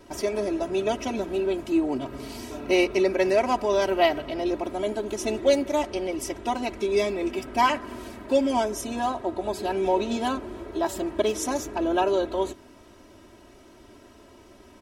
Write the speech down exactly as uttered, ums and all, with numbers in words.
Desde el dos mil ocho al dos mil veintiuno. Eh, el emprendedor va a poder ver en el departamento en que se encuentra, en el sector de actividad en el que está, cómo han sido o cómo se han movido las empresas a lo largo de todos